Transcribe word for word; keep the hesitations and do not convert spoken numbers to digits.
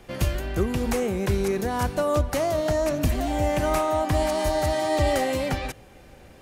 तू मेरी रातों के